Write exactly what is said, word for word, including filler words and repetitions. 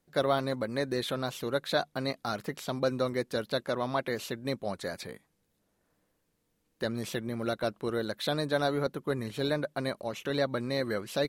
કરવા અને બંને દેશોના સુરક્ષા અને આર્થિક સંબંધો અંગે ચર્ચા કરવા માટે સિડની પહોંચ્યા છે. તેમની સિડની મુલાકાત પૂર્વે લક્ષાને જણાવ્યું હતું કે ન્યૂઝીલેન્ડ અને ઓસ્ટ્રેલિયા બંનેએ વ્યવસાયિક